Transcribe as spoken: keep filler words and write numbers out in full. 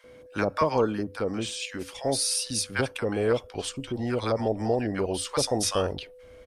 La parole est à Monsieur Francis Vercamer, pour soutenir l'amendement numéro soixante-cinq.